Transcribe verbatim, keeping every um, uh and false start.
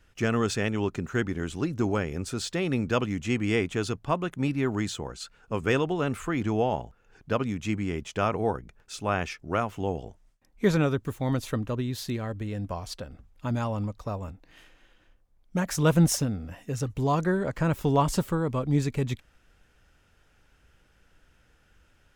Generous annual contributors lead the way in sustaining W G B H as a public media resource, available and free to all. W G B H dot org slash Ralph Lowell. Here's another performance from W C R B in Boston. I'm Alan McClellan. Max Levinson is a blogger, a kind of philosopher about music education.